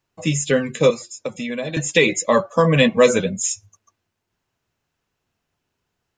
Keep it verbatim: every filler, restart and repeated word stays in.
southeastern coasts of the United States are permanent residents.